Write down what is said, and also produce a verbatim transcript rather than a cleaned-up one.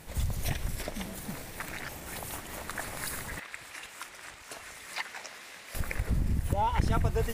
अशा पद्धतीचे